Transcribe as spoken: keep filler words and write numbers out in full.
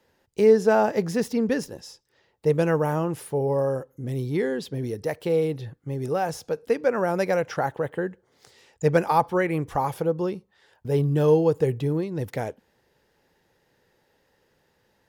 is uh, existing business. They've been around for many years, maybe a decade, maybe less, but they've been around. They got a track record. They've been operating profitably. They know what they're doing. They've got